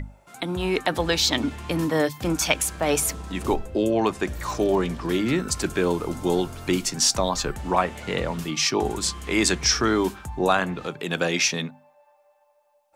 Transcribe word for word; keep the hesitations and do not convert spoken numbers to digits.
a new evolution in the fintech space. You've got all of the core ingredients to build a world-beating startup right here on these shores. It is a true land of innovation.